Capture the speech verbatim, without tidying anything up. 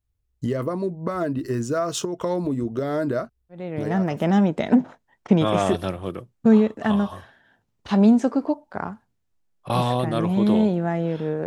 yava mu bandi ezasookawo mu Uganda れるがなんだっけなみたいな国でああ、す。なるほど。そういう、あの、あ多民族国家ですあ、ああ、かなるほど。ね、いわゆる。